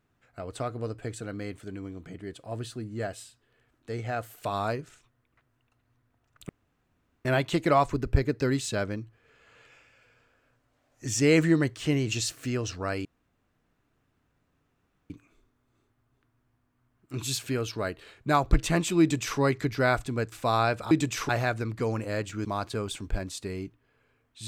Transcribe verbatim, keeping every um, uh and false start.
I will talk about the picks that I made for the New England Patriots. Obviously, yes, they have five. And I kick it off with the pick at thirty-seven. Xavier McKinney just feels right. It just feels right. Now, potentially Detroit could draft him at five. I have them going edge with Matos from Penn State.